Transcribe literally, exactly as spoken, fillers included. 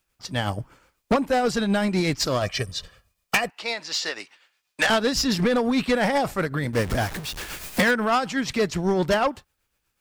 now. one thousand ninety-eight selections at Kansas City. Now, this has been a week and a half for the Green Bay Packers. Aaron Rodgers gets ruled out.